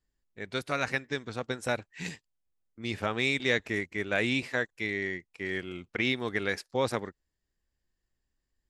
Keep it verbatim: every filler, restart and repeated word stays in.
Entonces toda la gente empezó a pensar, mi familia, que, que la hija, que, que el primo, que la esposa, porque